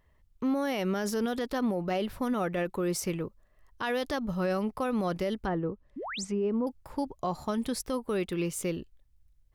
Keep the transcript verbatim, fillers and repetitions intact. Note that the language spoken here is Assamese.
মই এমাজনত এটা মোবাইল ফোন অৰ্ডাৰ কৰিছিলোঁ আৰু এটা ভয়ংকৰ মডেল পালোঁ যিয়ে মোক খুব অসন্তুষ্ট কৰি তুলিছিল।